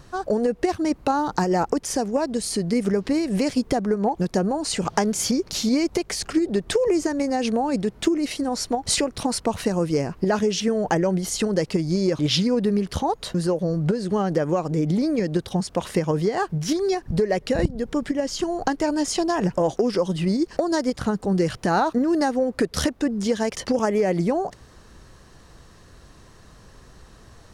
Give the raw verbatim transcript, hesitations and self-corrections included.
On ne permet pas à la Haute-Savoie de se développer véritablement, notamment sur Annecy, qui est exclue de tous les aménagements et de tous les financements sur le transport ferroviaire. La région a l'ambition d'accueillir les J O deux mille trente. Nous aurons besoin d'avoir des lignes de transport ferroviaire dignes de l'accueil de populations internationales. Or, aujourd'hui, on a des trains qui ont des retards. Nous n'avons que très peu de directs pour aller à Lyon.